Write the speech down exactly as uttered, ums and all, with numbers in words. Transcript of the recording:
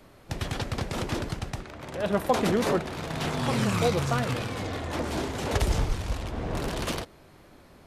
There's no fucking dude for fucking all the time, man.